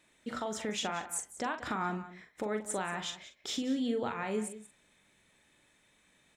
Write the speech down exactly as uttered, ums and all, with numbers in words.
callshershots.com forward slash QUIs